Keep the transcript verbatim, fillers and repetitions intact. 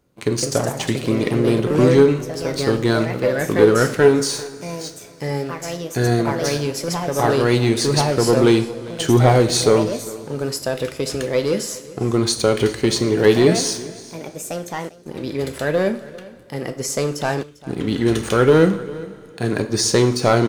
You can start tweaking the ambient occlusion. So again, we'll get a reference. And heart radius is probably too high, so I'm gonna start decreasing the radius. I'm gonna start decreasing the radius. And at the same time, maybe even further. And at the same time, maybe even further. And at the same time,